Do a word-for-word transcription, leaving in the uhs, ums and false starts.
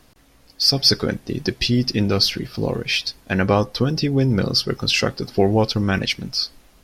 Subsequently the peat industry flourished, and about twenty windmills were constructed for water management.